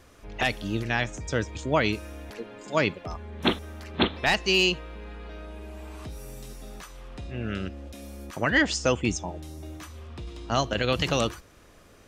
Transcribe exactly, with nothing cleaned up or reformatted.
Heck, you even asked hers before you, before you belong. Bestie! Hmm. I wonder if Sophie's home. Well, better go take a look.